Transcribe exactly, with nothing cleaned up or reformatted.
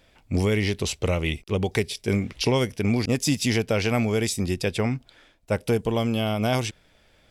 mu verí, že to spraví. Lebo keď ten človek, ten muž necíti, že tá žena mu verí s tým dieťaťom, tak to je podľa mňa najhoršie.